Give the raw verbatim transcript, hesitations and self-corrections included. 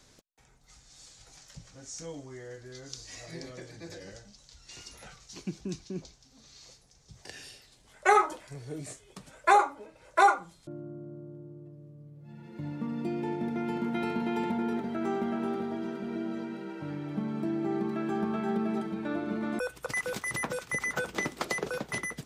That's so weird, dude. Oh, you don't even care.